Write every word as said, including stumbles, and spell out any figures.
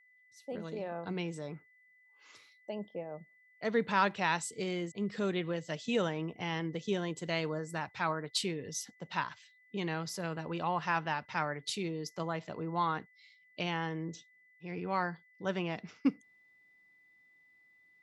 It's Thank really you. amazing. Thank you. Every podcast is encoded with a healing, and the healing today was that power to choose the path, you know, so that we all have that power to choose the life that we want. And here you are living it.